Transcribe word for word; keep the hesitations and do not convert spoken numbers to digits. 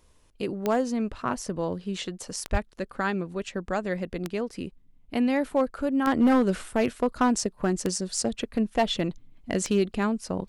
It was impossible he should suspect the crime of which her brother had been guilty, and therefore could not know the frightful consequences of such a confession as he had counselled.